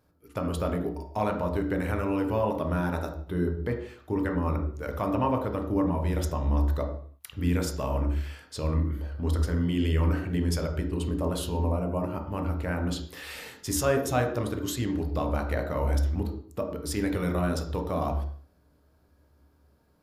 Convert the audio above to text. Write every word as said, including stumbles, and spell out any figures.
tämmöistä niin kuin alempaa tyyppiä, niin hänellä oli valta määrätä tyyppi kulkemaan, kantamaan vaikka jotain kuormaa virstan matka. Virsta on, se on muistaakseni Million nimiselle pituusmitalle suomalainen vanha, vanha käännös. Siis sai, sai tämmöistä niin kuin simputtaa väkeä kauheasti, mutta siinäkin oli rajansa tokaa.